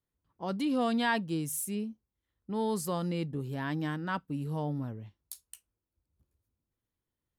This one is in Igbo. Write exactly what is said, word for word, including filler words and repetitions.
Ọ dịghị onye a ga-esi n'ụzọ na-edoghị anya napụ ihe o nwere.